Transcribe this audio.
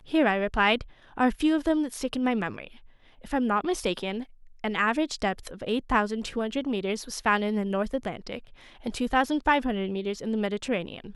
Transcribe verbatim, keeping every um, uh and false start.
Here, I replied, are a few of them that stick in my memory. If I'm not mistaken, an average depth of eight thousand two hundred meters was found in the North Atlantic and two thousand five hundred meters in the Mediterranean.